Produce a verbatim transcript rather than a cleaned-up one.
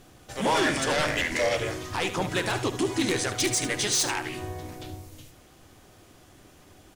Molto gran vittoria. Hai completato tutti gli esercizi necessari.